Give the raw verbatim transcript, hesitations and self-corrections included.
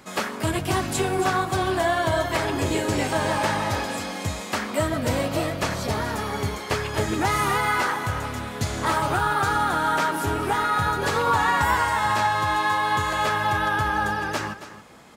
Gonna capture all the love in the universe. Gonna make it shine and wrap our arms around the world.